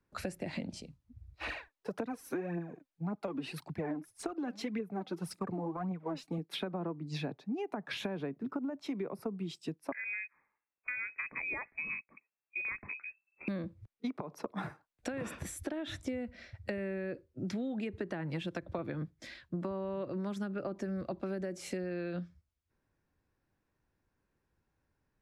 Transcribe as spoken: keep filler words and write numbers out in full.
kwestia chęci. To teraz na tobie się skupiając, co dla ciebie znaczy to sformułowanie właśnie trzeba robić rzeczy? Nie tak szerzej, tylko dla ciebie osobiście. Co? Hmm. I po co? To jest strasznie y, długie pytanie, że tak powiem, bo można by o tym opowiadać... Y,